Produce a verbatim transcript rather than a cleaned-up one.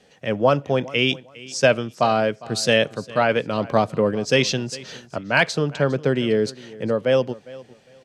and one point eight seven five percent for private nonprofit organizations. A maximum term of thirty years and are available